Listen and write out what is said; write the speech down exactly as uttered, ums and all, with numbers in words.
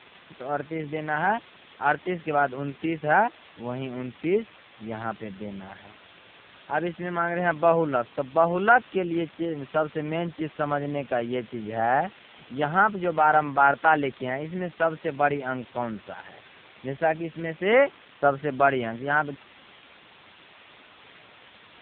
तो अड़तीस देना है, अड़तीस के बाद उनतीस है, वहीं उनतीस यहाँ पे देना है। अब इसमें मांग रहे हैं बहुलक, तो बहुलक के लिए चीज सबसे मेन चीज समझने का ये चीज है, यहाँ पे जो बारंबारता लिखे हैं इसमें सबसे बड़ी अंक कौन सा है, जैसा कि इसमें से सबसे बड़ी अंक यहाँ पे